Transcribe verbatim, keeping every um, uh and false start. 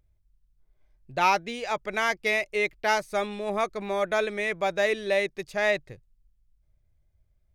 दादी अपनाकेँ एक टा सम्मोहक मॉडलमे बदलि लैत छथि।